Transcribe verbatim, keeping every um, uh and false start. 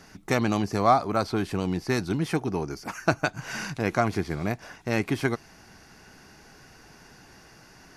いっかいめのお店は浦添市の店住食堂です、えー、上市のね、えー、給食